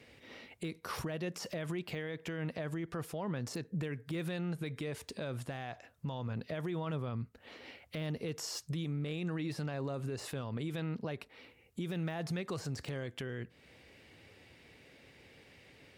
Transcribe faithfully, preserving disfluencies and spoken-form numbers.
It credits every character and every performance. It, they're given the gift of that moment, every one of them. And it's the main reason I love this film. Even like, even Mads Mikkelsen's character,